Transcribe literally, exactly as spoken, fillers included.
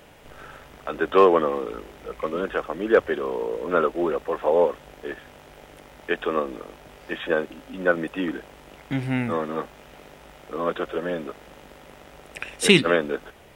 ante todo, bueno, la condolencia a la familia, pero una locura, por favor. Es, esto no, no es inadmitible. Uh-huh. No, no, no, esto es tremendo. Sí. Es tremendo esto.